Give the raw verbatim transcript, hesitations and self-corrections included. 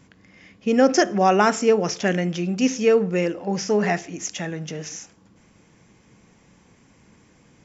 He noted while last year was challenging this year will also have its challenges